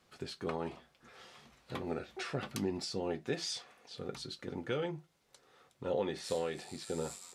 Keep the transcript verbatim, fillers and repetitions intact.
for this guy, and I'm going to trap him inside this. So let's just get him going. Now on his side he's going to